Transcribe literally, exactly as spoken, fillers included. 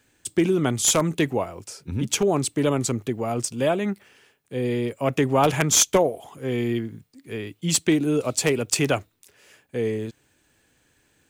spillede man som Dick Wilde. Mm-hmm. I toeren spiller man som Dick Wildes lærling, øh, og Dick Wilde, han står øh, øh, i spillet og taler til dig. Øh,